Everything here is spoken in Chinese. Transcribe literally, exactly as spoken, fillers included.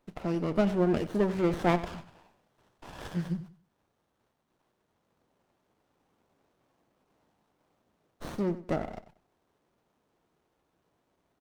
可以的，但是我每次都是刷卡。是的。